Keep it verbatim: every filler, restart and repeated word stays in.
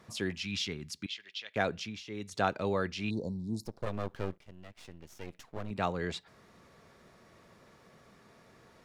G-Shades. Be sure to check out g shades dot org and use the promo code CONNECTION to save twenty dollars